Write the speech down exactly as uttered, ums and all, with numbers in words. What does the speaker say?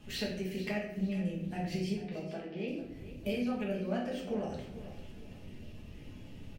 El certificat mínim exigible per llei és el graduat escolar.